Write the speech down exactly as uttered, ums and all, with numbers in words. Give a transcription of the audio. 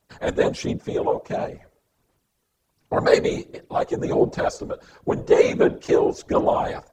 and then she'd feel okay. Or maybe, like in the Old Testament, when David kills Goliath,